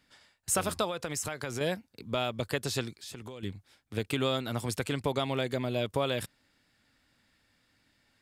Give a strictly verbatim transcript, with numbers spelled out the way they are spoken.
סף, איך אתה רואה את המשחק הזה, בקטע של, של גולים? וכאילו, אנחנו מסתכלים פה גם אולי גם על, פה על איך,